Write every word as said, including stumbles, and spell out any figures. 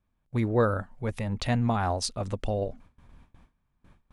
We were within ten miles of the pole.